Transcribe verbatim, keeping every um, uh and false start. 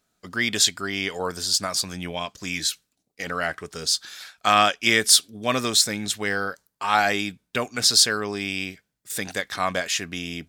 agree, disagree, or this is not something you want, please interact with this. Uh, it's one of those things where I don't necessarily think that combat should be